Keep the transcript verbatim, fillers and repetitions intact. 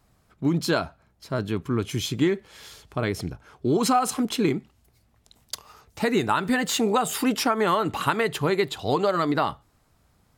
문자 자주 불러주시길 바라겠습니다. 오사삼칠 님. 테디, 남편의 친구가 술이 취하면 밤에 저에게 전화를 합니다.